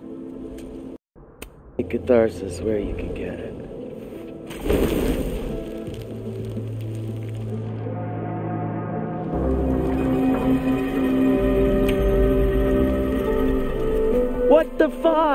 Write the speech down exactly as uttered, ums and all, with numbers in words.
Catharsis where you can get it. What the fuck?